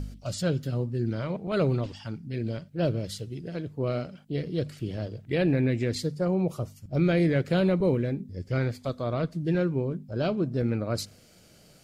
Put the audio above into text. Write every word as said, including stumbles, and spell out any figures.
غسلته بالماء ولو نضحا بالماء لا بأس بذلك ويكفي هذا، لأن نجاسته مخففة. أما إذا كان بولا، إذا كانت قطرات من البول فلا بد من غسل.